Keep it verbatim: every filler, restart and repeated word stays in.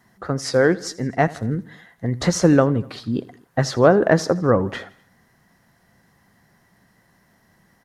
concerts in Athens and Thessaloniki as well as abroad.